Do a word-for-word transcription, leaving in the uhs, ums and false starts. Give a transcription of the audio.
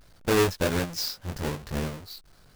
Various veterans had told him tales